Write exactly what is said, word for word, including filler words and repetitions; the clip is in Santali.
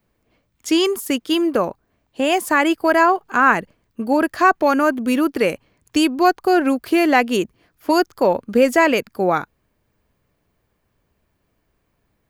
ᱪᱤᱱ ᱥᱤᱠᱤᱢ ᱫᱚ ᱦᱮᱸ ᱥᱟᱹᱨᱤ ᱠᱚᱨᱟᱣ ᱟᱨ ᱜᱳᱨᱠᱷᱟ ᱯᱚᱱᱚᱛ ᱵᱤᱨᱩᱫᱽ ᱨᱮ ᱛᱤᱵᱵᱚᱛ ᱠᱚ ᱨᱩᱠᱷᱤᱭᱟᱹ ᱞᱟᱹᱜᱤᱫ ᱯᱷᱟᱹᱫ ᱠᱚ ᱵᱷᱮᱡᱟ ᱞᱮᱫ ᱠᱚᱣᱟ ᱾